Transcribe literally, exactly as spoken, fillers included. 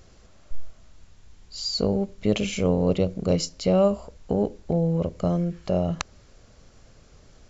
супер жорик в гостях у урганта